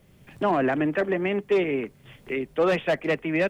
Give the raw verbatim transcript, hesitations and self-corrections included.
No, lamentablemente eh, toda esa creatividad